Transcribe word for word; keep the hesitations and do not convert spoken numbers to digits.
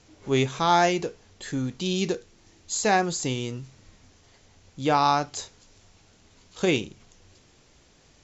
We had to did something, yet he